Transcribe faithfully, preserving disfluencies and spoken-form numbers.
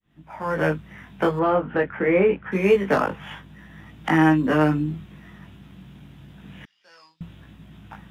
part of the love that create, created us. And um,